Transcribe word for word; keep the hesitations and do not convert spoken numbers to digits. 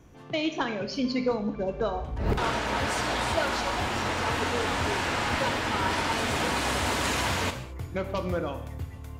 非常有兴趣跟我们合作。啊，还是需要时间才会对让他。No problem at all.